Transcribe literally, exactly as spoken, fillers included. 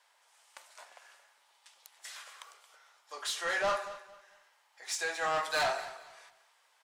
Look straight up, extend your arms down.